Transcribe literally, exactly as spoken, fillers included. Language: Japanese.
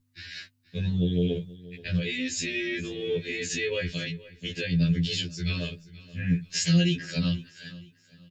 この、なんか衛星の、衛星 Wi-Fi みたいな技術が、うん、スターリンクかな。